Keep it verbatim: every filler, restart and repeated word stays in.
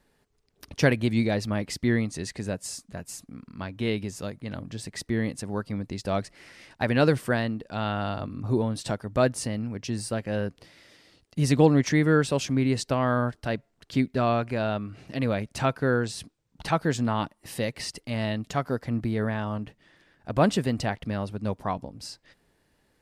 try to give you guys my experiences, because that's that's my gig, is like, you know, just experience of working with these dogs. I have another friend um, who owns Tucker Budson, which is like a, he's a golden retriever, social media star type cute dog. Um, anyway, Tucker's Tucker's not fixed, and Tucker can be around a bunch of intact males with no problems.